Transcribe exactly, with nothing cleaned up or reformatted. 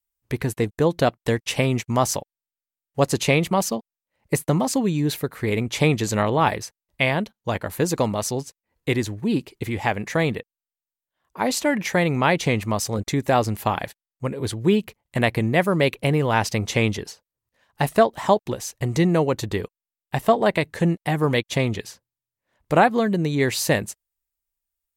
because they've built up their change muscle. What's a change muscle? It's the muscle we use for creating changes in our lives, and, like our physical muscles, it is weak if you haven't trained it. I started training my change muscle in two thousand five, when it was weak and I could never make any lasting changes. I felt helpless and didn't know what to do. I felt like I couldn't ever make changes. But I've learned in the years since